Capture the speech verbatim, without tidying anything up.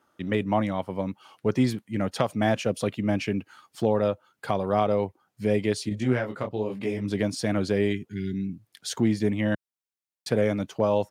made money off of them. With these, you know, tough matchups, like you mentioned, Florida, Colorado, Vegas, you do have a couple of games against San Jose um, squeezed in here today on the twelfth.